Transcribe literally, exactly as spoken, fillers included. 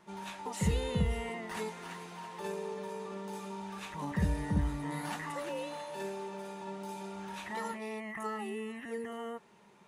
誰かいるの